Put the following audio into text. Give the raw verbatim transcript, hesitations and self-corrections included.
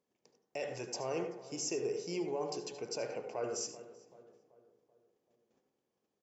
At the time, he said that he wanted to protect her privacy.